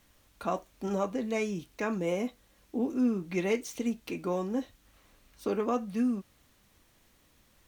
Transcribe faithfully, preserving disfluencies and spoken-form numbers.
Katten hadde leika med og ugredd strikkegående, så det var du.